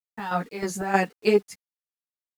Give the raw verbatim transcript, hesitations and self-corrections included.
out is that it